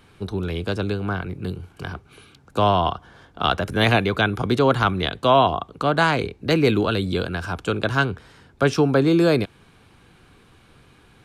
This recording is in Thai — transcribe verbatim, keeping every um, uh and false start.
ลงทุนอะไรนี้ก็จะเรื่องมากนิดนึงนะครับก็แต่ในขณะเดียวกันพอพี่โจทำเนี่ยก็ก็ได้ได้เรียนรู้อะไรเยอะนะครับจนกระทั่งประชุมไปเรื่อยๆเนี่ย